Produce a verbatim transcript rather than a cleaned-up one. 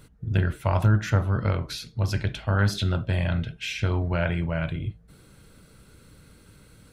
Their father, Trevor Oakes, was a guitarist in the band Sho Waddy Waddy.